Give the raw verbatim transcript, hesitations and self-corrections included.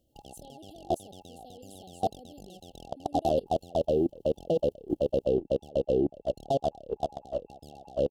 ସବୁଠାରୁ ଶକ୍ତିଶାଳୀ ଶାସକ ଥିଲେ।